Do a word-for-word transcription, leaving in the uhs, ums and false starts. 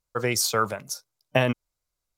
of a servant. And